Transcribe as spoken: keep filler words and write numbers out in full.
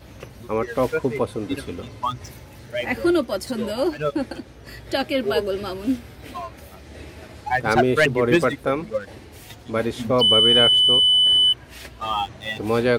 আমার টক খুব পছন্দ ছিল, এখনো পছন্দ। টকের পাগল মামুন। আমি এসে বড়ই পারতাম, বাড়ির সব ভাবিরা আসতো, মজা